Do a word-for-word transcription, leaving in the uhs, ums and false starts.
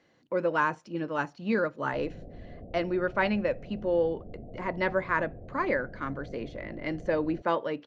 or the last, you know, the last year of life, and we were finding that people had never had a prior conversation, and so we felt like